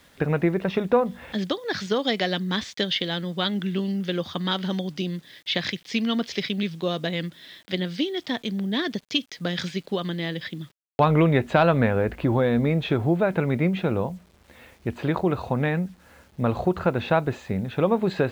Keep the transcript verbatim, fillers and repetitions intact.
אלטרנטיבית לשלטון. אז בואו נחזור רגע למאסטר שלנו, וואנג לון ולוחמיו המורדים, שהחיצים לא מצליחים לפגוע בהם, ונבין את האמונה הדתית בה החזיקו אמני הלחימה. וואנג לון יצא למרד כי הוא האמין שהוא והתלמידים שלו יצליחו לכונן מלכות חדשה בסין, שלא מבוססת